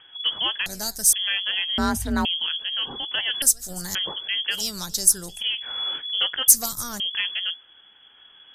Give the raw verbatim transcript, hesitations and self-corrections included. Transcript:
Dată noastră n-au spune acest lucru. Câțiva ani